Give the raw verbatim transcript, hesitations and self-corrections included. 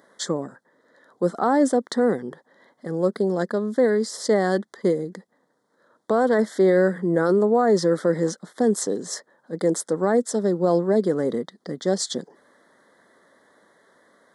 shore, with eyes upturned, and looking like a very sad pig, but I fear none the wiser for his offenses against the rights of a well-regulated digestion.